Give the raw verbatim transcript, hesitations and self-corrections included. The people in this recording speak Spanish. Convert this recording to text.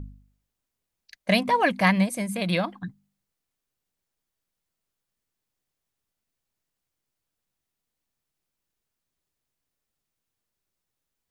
¿Treinta volcanes? ¿En serio?